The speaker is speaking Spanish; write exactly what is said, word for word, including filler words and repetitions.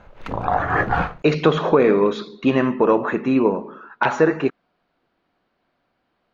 Estos juegos tienen por objetivo hacer que